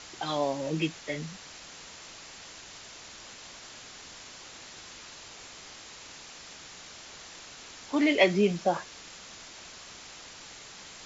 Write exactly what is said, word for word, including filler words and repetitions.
آه جدًا. كل القديم صح.